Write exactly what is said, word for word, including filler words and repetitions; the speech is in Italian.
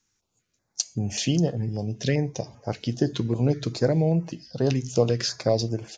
Infine, negli anni trenta, l'architetto Brunetto Chiaramonti realizzò l'ex Casa del Fabbro.